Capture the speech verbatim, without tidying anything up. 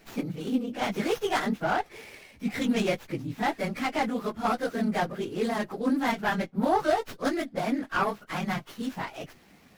Weniger. Die richtige Antwort, die kriegen wir jetzt geliefert, denn Kakadu-Reporterin Gabriela Grunwald war mit Moritz und mit Ben auf einer Käferex.